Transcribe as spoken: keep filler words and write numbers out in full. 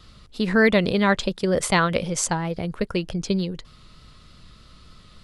He heard an inarticulate sound at his side and quickly continued.